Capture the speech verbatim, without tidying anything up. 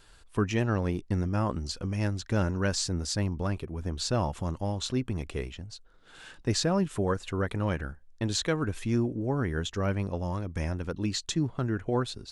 For generally, in the mountains, a man's gun rests in the same blanket with himself on all sleeping occasions. They sallied forth to reconnoiter, and discovered a few warriors driving along a band of at least two hundred horses.